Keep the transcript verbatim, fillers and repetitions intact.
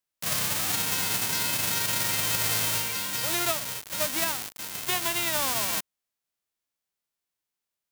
Un libro, poesía, bienvenido.